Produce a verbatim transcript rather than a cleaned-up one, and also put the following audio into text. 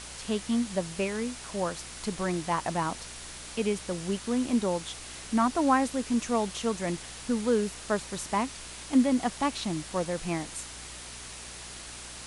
taking the very course to bring that about. It is the weakly indulged, not the wisely controlled children who lose first respect and then affection for their parents.